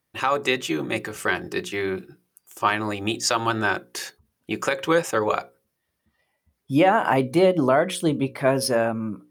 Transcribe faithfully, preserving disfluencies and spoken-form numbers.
How did you make a friend? Did you finally meet someone that you clicked with or what? Yeah, I did largely because, um